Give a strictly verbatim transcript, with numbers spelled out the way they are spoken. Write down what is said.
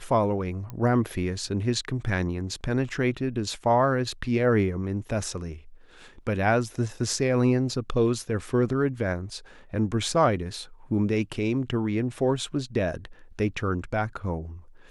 following, Ramphius and his companions penetrated as far as Pieria in Thessaly. But as the Thessalians opposed their further advance, and Brasidas, whom they came to reinforce, was dead, they turned back home.